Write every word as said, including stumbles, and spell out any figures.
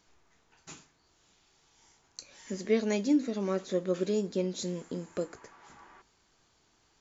сбер найди информацию об игре геншин импект